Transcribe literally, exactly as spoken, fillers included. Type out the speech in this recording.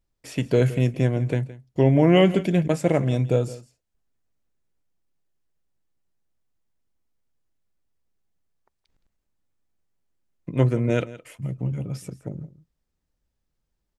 Éxito, definitivamente. Como un adulto tienes más herramientas. No obtener. Forma de comunicar hasta acá.